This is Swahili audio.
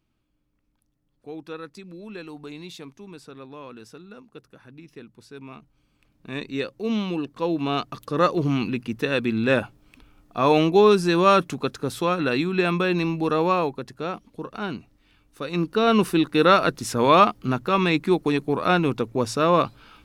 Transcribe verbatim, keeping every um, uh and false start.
kwa utaratibu ule aliobainisha Mtume sallallahu alaihi wasallam katika hadithi aliposema ya ummul qauma aqra'uhum likitabillah, aongoze watu katika swala yule ambaye ni mbora wao katika Qur'an. Fa in kanu fil qira'ati sawa, na kama ikiwa kwenye Qur'ani utakuwa sawa,